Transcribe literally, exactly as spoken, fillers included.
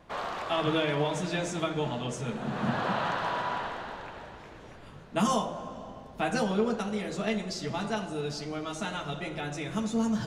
啊，不对，王世坚示范过好多次。然后，反正我就问当地人说：“哎，你们喜欢这样子的行为吗？塞纳河变干净？”他们说他们很